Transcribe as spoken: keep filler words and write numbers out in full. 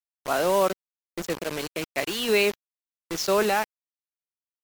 Ecuador, Centroamérica y Caribe, sola,